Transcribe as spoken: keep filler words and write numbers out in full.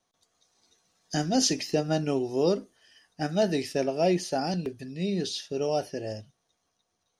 Ama seg tama n ugbur ama deg talɣa yesɛan lebni yusefru atrar.